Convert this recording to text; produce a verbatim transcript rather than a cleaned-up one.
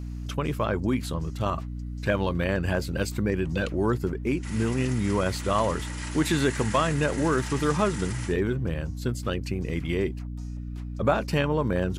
twenty-five weeks on the top. Tamela Mann has an estimated net worth of eight million U S dollars, which is a combined net worth with her husband, David Mann, since nineteen eighty-eight. About Tamela Mann's